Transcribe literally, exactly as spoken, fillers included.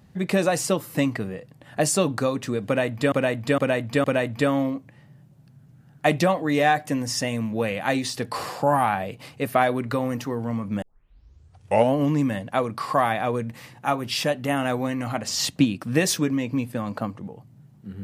because I still think of it. I still go to it, but I don't, but I don't, but I don't, but I don't, I don't react in the same way. I used to cry if I would go into a room of men. Only men. I would cry. I would, I would shut down. I wouldn't know how to speak. This would make me feel uncomfortable.